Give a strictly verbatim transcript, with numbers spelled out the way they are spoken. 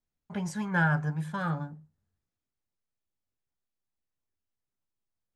Não pensou em nada, me fala.